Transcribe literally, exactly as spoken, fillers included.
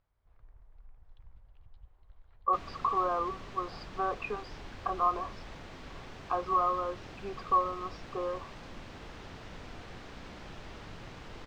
Utz-Corel was virtuous and honest, as well as beautiful and austere.